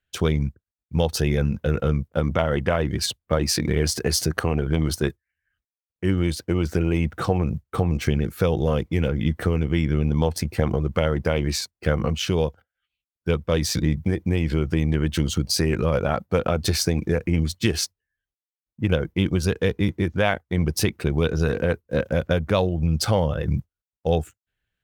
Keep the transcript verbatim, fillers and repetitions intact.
between Motti and, and, and Barry Davies, basically, as, as to kind of, it was the, it was, it was the lead comment, commentary, and it felt like, you know, you kind of either in the Motti camp or the Barry Davies camp. I'm sure that basically n- neither of the individuals would see it like that, but I just think that he was just, you know, it was a, it, it, that in particular was a, a, a golden time of